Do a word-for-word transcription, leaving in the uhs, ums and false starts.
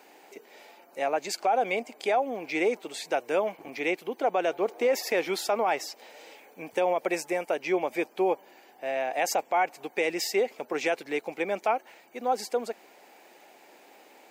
Ela diz claramente que é um direito do cidadão, um direito do trabalhador ter esses reajustes anuais. Então a presidenta Dilma vetou é, essa parte do P L C, que é um projeto de lei complementar, e nós estamos aqui